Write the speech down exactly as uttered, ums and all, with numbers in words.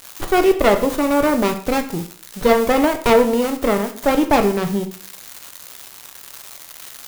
ସରି ପ୍ରଦୂଷଣର ମାତ୍ରାକୁ ଜଙ୍ଗଲ ଆଉ ନିୟନ୍ତ୍ରଣ କରିପାରୁନାହିଁ।